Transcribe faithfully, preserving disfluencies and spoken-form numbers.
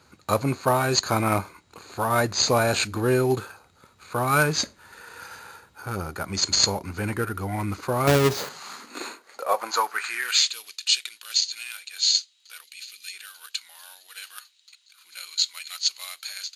oven fries, kind of fried slash grilled fries. Uh, got me some salt and vinegar to go on the fries. The oven's over here, still with the chicken breast in it. I guess that'll be for later or tomorrow or whatever. Who knows? Might not survive past